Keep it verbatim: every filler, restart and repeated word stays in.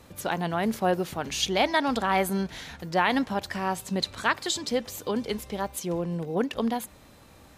zu einer neuen Folge von Schlendern und Reisen, deinem Podcast mit praktischen Tipps und Inspirationen rund um das